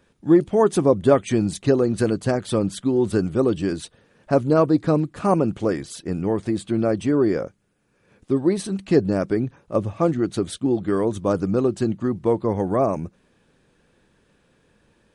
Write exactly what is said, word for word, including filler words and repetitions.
Reports of abductions, killings, and attacks on schools and villages have now become commonplace in northeastern Nigeria. The recent kidnapping of hundreds of schoolgirls by the militant group Boko Haram